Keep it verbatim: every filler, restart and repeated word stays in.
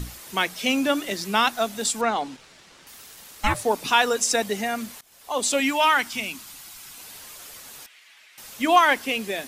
My kingdom is not of this realm. Therefore Pilate said to him, oh, so you are a king. You are a king then.